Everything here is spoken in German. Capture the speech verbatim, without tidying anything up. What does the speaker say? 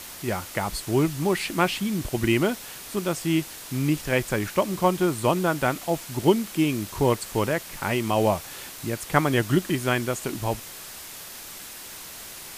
ja, gab es wohl Maschinenprobleme, sodass sie nicht rechtzeitig stoppen konnte, sondern dann auf Grund ging, kurz vor der Kaimauer. Jetzt kann man ja glücklich sein, dass da überhaupt